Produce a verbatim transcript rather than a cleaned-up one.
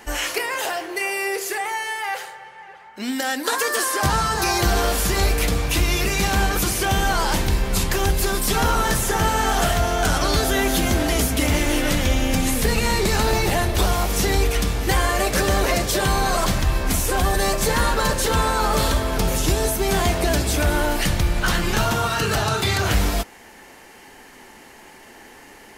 난 못해줘서 이런 길이 없었어 죽어도 좋았어 I'm a loser in this game 세계 유일한 법칙 나를 구해줘 네 손을 잡아줘 Use me like a drug I know I love you